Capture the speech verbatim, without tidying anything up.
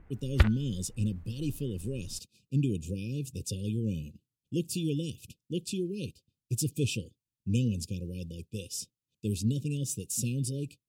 Put those miles and a body full of rest into a drive that's all your own. Look to your left. Look to your right. It's official. No one's got a ride like this. There's nothing else that sounds like,